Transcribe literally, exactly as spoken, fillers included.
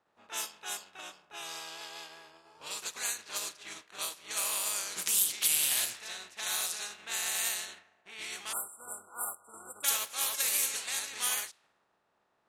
Up to the top of the hill and he marched.